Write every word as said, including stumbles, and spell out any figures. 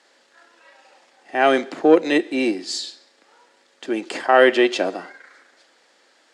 How important it is to encourage each other.